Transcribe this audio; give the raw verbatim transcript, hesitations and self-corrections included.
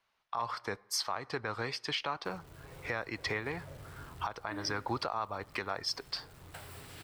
Auch der zweite Berichterstatter, Herr Itälä, hat eine sehr gute Arbeit geleistet.